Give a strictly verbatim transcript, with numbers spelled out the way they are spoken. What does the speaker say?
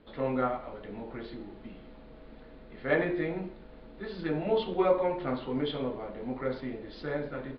stronger our democracy will be. If anything, this is a most welcome transformation of our democracy in the sense that it